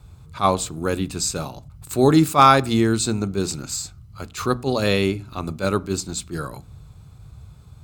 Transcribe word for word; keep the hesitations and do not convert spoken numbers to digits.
house ready to sell. forty-five years in the business, a triple A on the Better Business Bureau.